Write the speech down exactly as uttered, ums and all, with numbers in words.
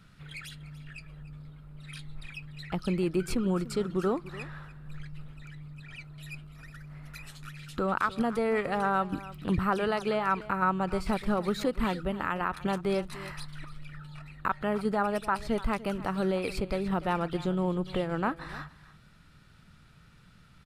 এখন দিয়ে দিচ্ছি মরিচের গুঁড়ো। তো আপনাদের ভালো লাগলে আমাদের সাথে অবশ্যই থাকবেন, আর আপনাদের আপনারা যদি আমাদের পাশে থাকেন তাহলে সেটাই হবে আমাদের জন্য অনুপ্রেরণা।